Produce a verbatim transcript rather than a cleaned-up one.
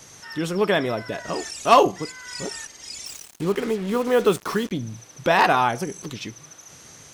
You're just looking at me like that. Oh, oh, what? what? You looking at me? You looking at me with those creepy bad eyes. Look at, look at you.